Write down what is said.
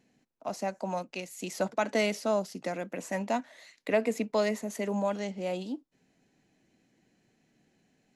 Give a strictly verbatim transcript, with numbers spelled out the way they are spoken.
O sea, como que si sos parte de eso o si te representa, creo que sí podés hacer humor desde ahí.